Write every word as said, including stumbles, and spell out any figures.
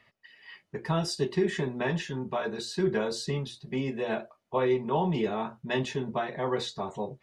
The constitution mentioned by the Suda seems to be the oinomia mentioned by Aristotle.